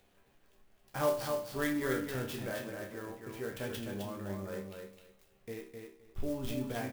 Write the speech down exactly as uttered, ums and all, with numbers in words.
help help bring your attention back. Like if your if your attention is wandering, like it, it pulls you back